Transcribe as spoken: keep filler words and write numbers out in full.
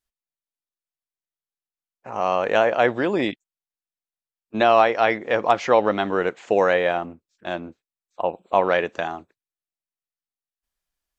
Uh, yeah, I, I really no, I, I I'm sure I'll remember it at four a m and I'll I'll write it down.